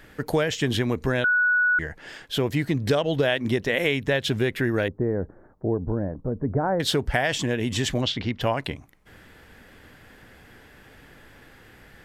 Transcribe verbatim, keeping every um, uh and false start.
questions in with Brent here. So if you can double that and get to eight, that's a victory right there for Brent. But the guy is so passionate, he just wants to keep talking.